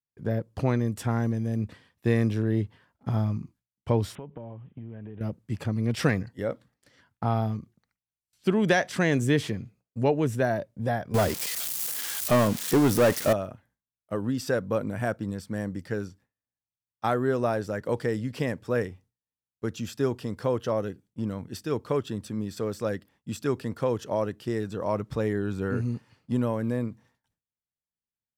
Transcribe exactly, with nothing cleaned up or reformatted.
that point in time, and then the injury. Um, post football, you ended up becoming a trainer. Yep. Um, through that transition, what was that that like? Um, it was like a, a reset button of happiness, man, because I realized, like, okay, you can't play, but you still can coach all the, you know, it's still coaching to me. So it's like you still can coach all the kids or all the players or, mm-hmm. you know, and then